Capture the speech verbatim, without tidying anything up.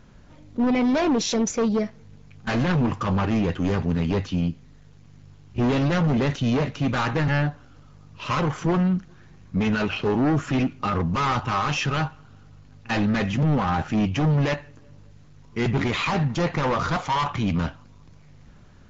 من اللام الشمسية. اللام القمرية يا بنيتي هي اللام التي يأتي بعدها حرف من الحروف الأربعة عشرة المجموعة في جملة ابغ حجك وخف عقيمة.